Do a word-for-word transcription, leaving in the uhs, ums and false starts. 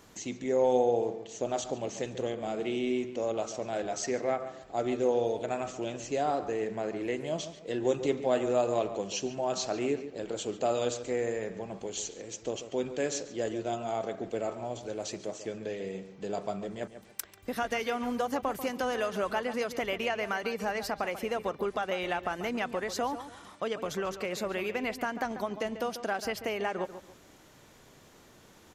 principio, zonas como el centro de Madrid, toda la zona de la sierra, ha habido gran afluencia de madrileños. El buen tiempo ha ayudado al consumo, al salir. El resultado es que, bueno, pues estos puentes ya ayudan a recuperarnos de la situación de, de la pandemia. Fíjate, John, un doce por ciento de los locales de hostelería de Madrid ha desaparecido por culpa de la pandemia. Por eso, oye, pues los que sobreviven están tan contentos tras este largo